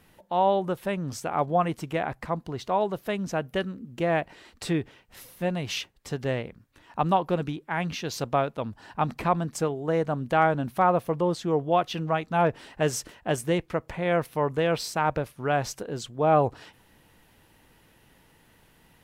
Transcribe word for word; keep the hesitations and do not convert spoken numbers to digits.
all the things that I wanted to get accomplished, all the things I didn't get to finish today. I'm not going to be anxious about them. I'm coming to lay them down. And Father, for those who are watching right now, as, as they prepare for their Sabbath rest as well,